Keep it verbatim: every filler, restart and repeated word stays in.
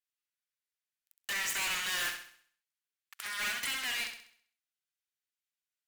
There's that on the Garundin that I